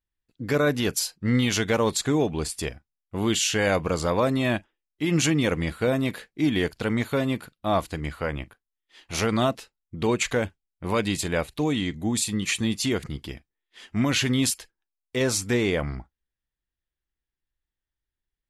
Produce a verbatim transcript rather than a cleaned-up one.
Городец Нижегородской области. Высшее образование – инженер-механик, электромеханик, автомеханик. Женат, дочка, водитель авто и гусеничной техники. Машинист эс дэ эм.